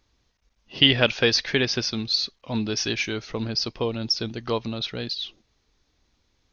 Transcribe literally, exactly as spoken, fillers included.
He had faced criticisms on this issue from his opponents in the governor's race.